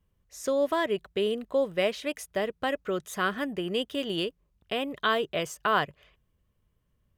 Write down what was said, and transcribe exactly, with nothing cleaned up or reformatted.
सोवा रिगपेन को वैश्विक स्तर पर प्रोत्साहन देने के लिए एन आई एस आर